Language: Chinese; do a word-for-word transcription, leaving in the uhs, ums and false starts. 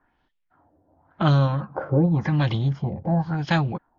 嗯，可以这么理解，但是在我